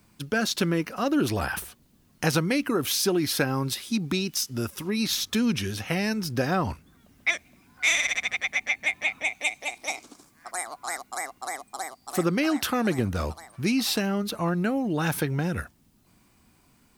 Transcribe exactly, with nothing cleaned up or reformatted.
It's best to make others laugh. As a maker of silly sounds, he beats the Three Stooges hands down. For the male ptarmigan, though, these sounds are no laughing matter.